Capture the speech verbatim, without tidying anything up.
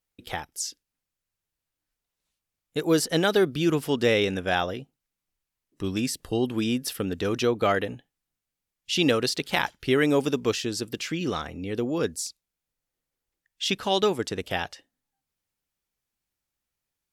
cats. It was another beautiful day in the valley. Boulise pulled weeds from the dojo garden. She noticed a cat peering over the bushes of the tree line near the woods. She called over to the cat.